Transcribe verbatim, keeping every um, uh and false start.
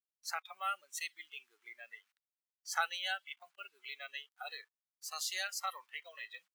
साथामा मोनसे बिल्डिं गोग्लैनानै, सानैया बिफांफोर गोग्लैनानै आरो सासेया सारअन्थाइ गावनायजों